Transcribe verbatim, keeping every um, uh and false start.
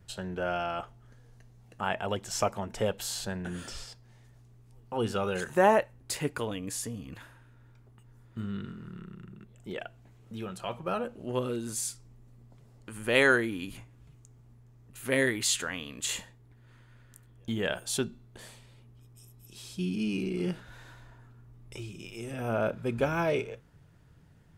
and uh, I, I like to suck on tips and all these other... That tickling scene. Mm, yeah. You want to talk about it? Was very, very strange. Yeah, so he... he uh, the guy...